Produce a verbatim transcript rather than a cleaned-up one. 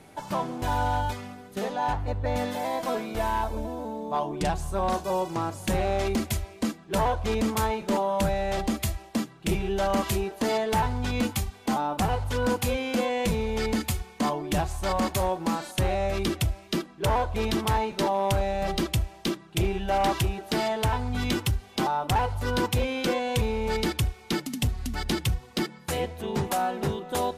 Tonga Tela epele goya u Pau ya sogo masei Loki mai goe Kilo ki telangi Abatu kiei Pau ya sogo masei Loki mai goe Kilo ki telangi Abatu kiei Tetu valuto